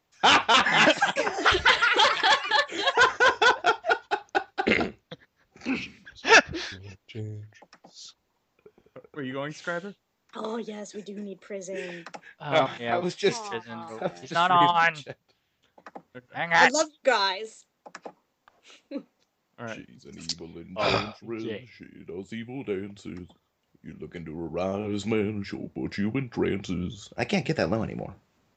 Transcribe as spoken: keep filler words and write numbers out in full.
Were you going, Scriber? Oh yes, we do need prison. Oh yeah, I was just prison. He's not on. Hang on. I love you guys. All right. She's an evil and dangerous. Oh, she does evil dances. You look into her eyes, man. She'll put you in trances. I can't get that low anymore.